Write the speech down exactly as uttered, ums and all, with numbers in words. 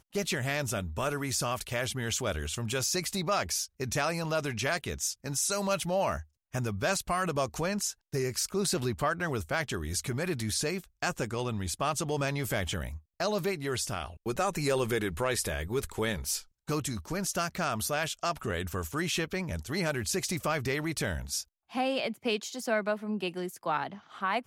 Get your hands on buttery soft cashmere sweaters from just sixty bucks, Italian leather jackets, and so much more. And the best part about Quince, they exclusively partner with factories committed to safe, ethical, and responsible manufacturing. Elevate your style without the elevated price tag with Quince. Go to quince.com slash upgrade for free shipping and three sixty-five day returns. Hey, it's Paige DeSorbo from Giggly Squad. High